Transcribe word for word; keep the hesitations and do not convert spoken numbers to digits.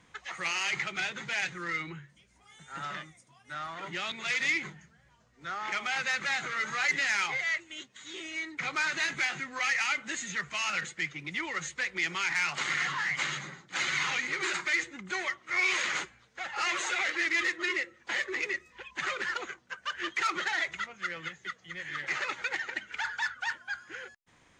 Cry, come out of the bathroom. Um, no. Young lady? No. Come out of that bathroom right now. Come out of that bathroom right now. This is your father speaking, and you will respect me in my house. Oh, you hit me in the face in the door. Oh, I'm sorry, baby. I didn't mean it. I didn't mean it. Oh, no. Come back. It was realistic teenager.